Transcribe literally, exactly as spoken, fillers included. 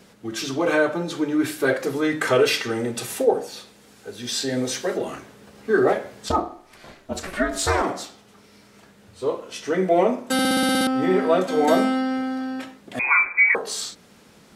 which is what happens when you effectively cut a string into fourths, as you see in the spread line. Here, right? So, let's compare the sounds. So, string one, unit length one, and fourths.